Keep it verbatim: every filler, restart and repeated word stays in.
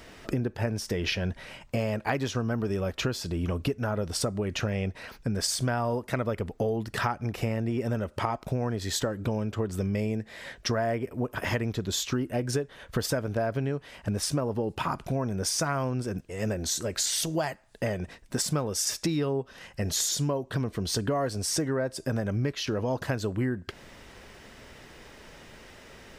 into Penn Station, and I just remember the electricity, you know, getting out of the subway train and the smell kind of like of old cotton candy and then of popcorn as you start going towards the main drag heading to the street exit for seventh Avenue, and the smell of old popcorn and the sounds and, and then like sweat and the smell of steel and smoke coming from cigars and cigarettes and then a mixture of all kinds of weird